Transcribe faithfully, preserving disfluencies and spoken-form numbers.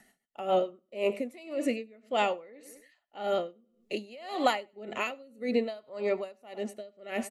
um, and continuing to give your flowers. Um, yeah, like when I was reading up on your website and stuff, when I